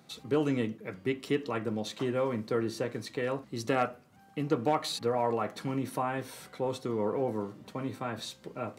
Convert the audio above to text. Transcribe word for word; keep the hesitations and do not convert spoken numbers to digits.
Building a, a big kit like the Mosquito in thirty second scale is that in the box there are like twenty-five, close to or over twenty-five uh,